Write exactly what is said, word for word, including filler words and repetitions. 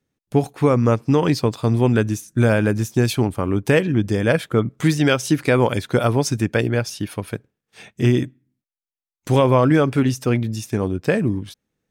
pourquoi maintenant ils sont en train de vendre la, des- la, la destination, enfin l'hôtel, le D L H, comme plus immersif qu'avant? Est-ce qu'avant, c'était pas immersif, en fait? Et pour avoir lu un peu l'historique du Disneyland Hotel, où